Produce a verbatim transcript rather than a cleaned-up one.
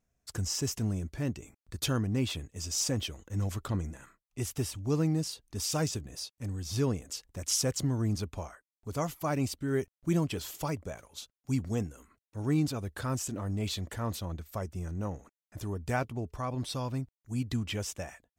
consistently impending, determination is essential in overcoming them. It's this willingness, decisiveness, and resilience that sets Marines apart. With our fighting spirit, we don't just fight battles, we win them. Marines are the constant our nation counts on to fight the unknown. And through adaptable problem solving, we do just that.